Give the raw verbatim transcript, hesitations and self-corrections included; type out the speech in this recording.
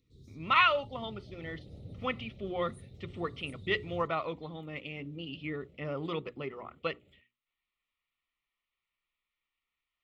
my Oklahoma Sooners twenty-four to fourteen. A bit more about Oklahoma and me here a little bit later on. But